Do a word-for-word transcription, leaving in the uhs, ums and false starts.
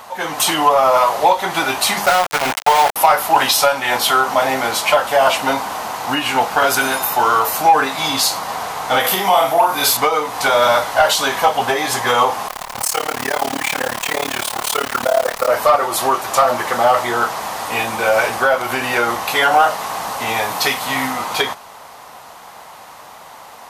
Welcome to uh, welcome to the two thousand twelve five forty Sundancer. My name is Chuck Cashman, Regional President for Florida East, and I came on board this boat uh, actually a couple days ago. Some of the evolutionary changes were so dramatic that I thought it was worth the time to come out here and, uh, and grab a video camera and take you take.